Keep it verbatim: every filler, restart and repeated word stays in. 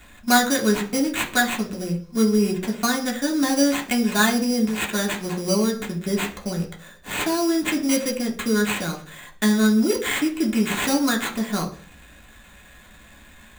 Margaret was inexpressibly relieved to find that her mother's anxiety and distress was lowered to this point, so insignificant to herself, and on which she could do so much to help.